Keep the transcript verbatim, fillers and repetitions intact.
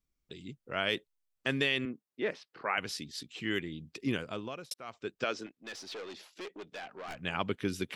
right? And then, yes, privacy, security, you know, a lot of stuff that doesn't necessarily fit with that right now because the